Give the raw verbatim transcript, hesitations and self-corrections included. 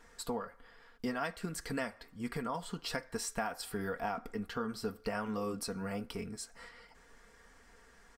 store. In iTunes Connect, you can also check the stats for your app in terms of downloads and rankings.